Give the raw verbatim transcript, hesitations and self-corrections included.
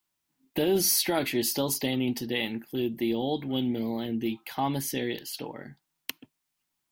Those structures still standing today include the old windmill and the commissariat store.